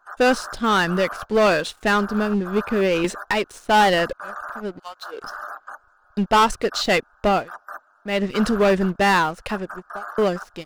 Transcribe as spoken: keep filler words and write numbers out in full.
First time the explorers found among the Rickaree's eight-sided, earth-covered lodges, and basket-shaped boat, made of interwoven boughs covered with buffalo skin.